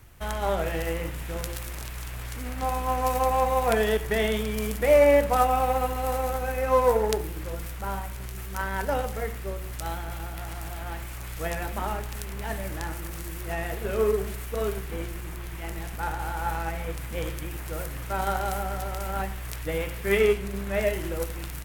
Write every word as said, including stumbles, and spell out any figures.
Boy, baby boy, oh goodbye, my lovebird goodbye. Where a marching all around, yellow golden and a bye, baby goodbye. They're trading well looking.